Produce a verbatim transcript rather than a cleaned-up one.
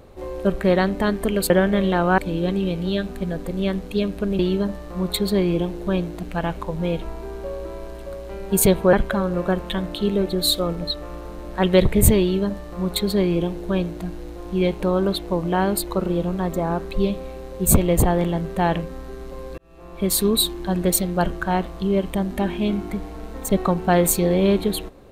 porque eran tantos los que fueron en la barca, que iban y venían, que no tenían tiempo ni iban. Muchos se dieron cuenta para comer y se fueron a un lugar tranquilo ellos solos. Al ver que se iban, muchos se dieron cuenta y de todos los poblados corrieron allá a pie y se les adelantaron. Jesús, al desembarcar y ver tanta gente, se compadeció de ellos